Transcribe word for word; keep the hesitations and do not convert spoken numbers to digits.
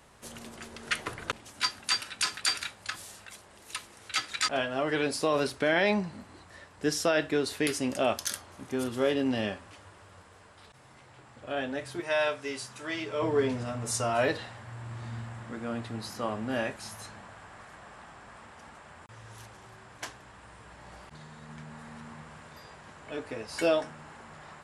Alright, now we're going to install this bearing. This side goes facing up. It goes right in there. Alright, next we have these three O-rings on the side. We're going to install next. Okay, so